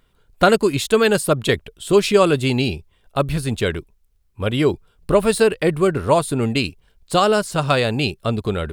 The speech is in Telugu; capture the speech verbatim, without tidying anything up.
తనకు ఇష్టమైన సబ్జెక్ట్ సోషియాలజీని అభ్యసించాడు మరియు ప్రొఫెసర్ ఎడ్వర్డ్ రాస్ నుండి చాలా సహాయాన్ని అందుకున్నాడు.